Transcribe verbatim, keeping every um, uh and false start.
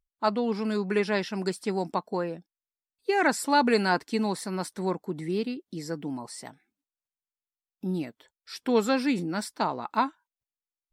одолженную в ближайшем гостевом покое, я расслабленно откинулся на створку двери и задумался. Нет, что за жизнь настала, а?